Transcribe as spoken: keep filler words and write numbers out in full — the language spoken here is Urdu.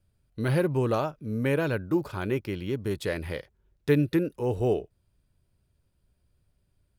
مہر بولا میرا لڈو کھانے کے لیے بے چین ہے، ٹن ٹن اوہو!